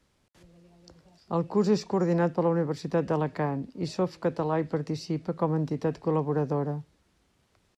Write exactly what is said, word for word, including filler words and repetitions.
El curs és coordinat per la Universitat d'Alacant i Softcatalà hi participa com a entitat col·laboradora.